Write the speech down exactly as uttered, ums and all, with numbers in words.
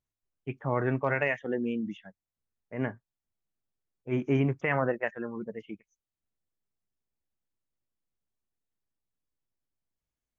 শিক্ষা অর্জন করাটাই আসলে মেইন বিষয়, তাই না? এই এই জিনিসটাই আমাদেরকে আসলে মুভিটাতে শিখেছে।